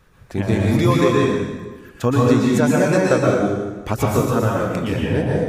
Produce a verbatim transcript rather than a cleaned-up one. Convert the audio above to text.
굉장히 우려되는 저는 이제 인상해야 된다고 봤었던 사람이었기 때문에